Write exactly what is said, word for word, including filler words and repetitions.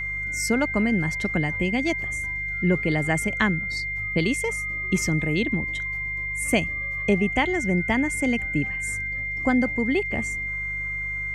Solo comen más chocolate y galletas, lo que las hace ambos felices y sonreír mucho. C. Evitar las ventanas selectivas. Cuando publicas,